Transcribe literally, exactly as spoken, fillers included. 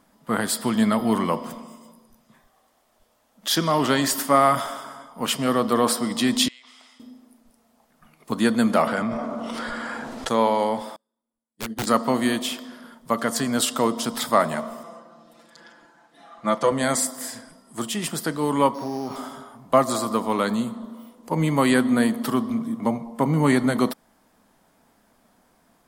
pojechać wspólnie na urlop. Trzy małżeństwa, ośmioro dorosłych dzieci pod jednym dachem to jakby zapowiedź wakacyjne szkoły przetrwania. Natomiast wróciliśmy z tego urlopu bardzo zadowoleni, pomimo jednej trudnej, pomimo jednego